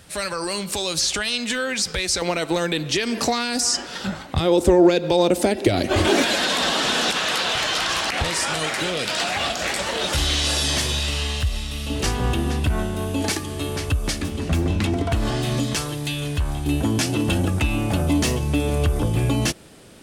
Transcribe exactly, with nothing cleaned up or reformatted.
In front of a room full of strangers, based on what I've learned in gym class, I will throw a Red Bull at a fat guy. That's no good.